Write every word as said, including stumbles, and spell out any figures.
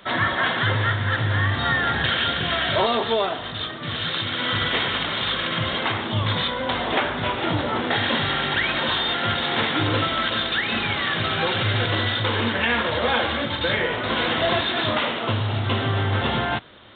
Hello, boy.